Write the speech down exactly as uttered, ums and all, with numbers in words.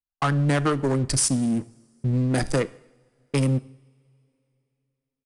are never going to see method in